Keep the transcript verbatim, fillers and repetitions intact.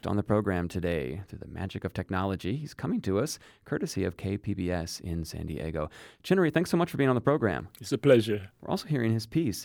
On the program today, through the magic of technology, he's coming to us courtesy of K P B S in San Diego. Chinnery, thanks so much for being on the program. It's a pleasure. We're also hearing his piece,